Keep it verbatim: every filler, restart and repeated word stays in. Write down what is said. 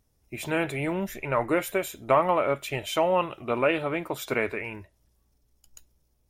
Dy sneontejûns yn augustus dangele er tsjin sânen de lege winkelstrjitte yn.